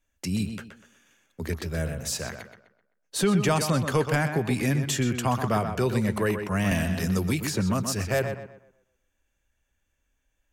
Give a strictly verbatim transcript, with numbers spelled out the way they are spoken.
deep. We'll get to that in a sec. Soon, Jocelyn Kopak will be in to talk about building a great brand in the weeks and months ahead.